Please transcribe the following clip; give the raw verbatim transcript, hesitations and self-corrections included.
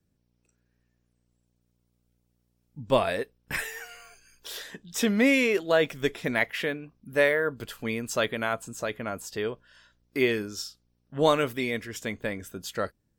But to me, like, the connection there between Psychonauts and Psychonauts two is one of the interesting things that struck